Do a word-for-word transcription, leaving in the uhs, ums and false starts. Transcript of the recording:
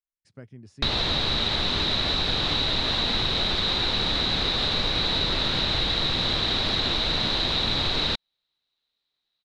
expecting to see.